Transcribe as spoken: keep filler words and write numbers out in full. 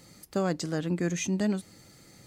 Stoacıların görüşünden